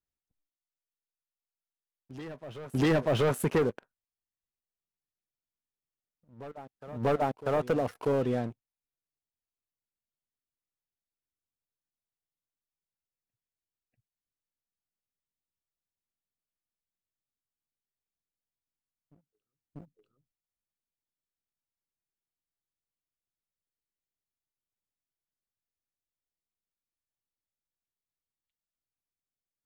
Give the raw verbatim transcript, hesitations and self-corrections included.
ليه هبقى شخص ليه هبقى كده شخص كده بره عن قراءة بره عن الافكار قراءة يعني. الافكار يعني.